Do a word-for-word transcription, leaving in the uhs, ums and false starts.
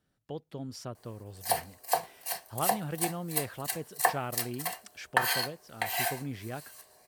potom sa to rozbehne. Hlavným hrdinom je chlapec Charlie, športovec a šikovný žiak,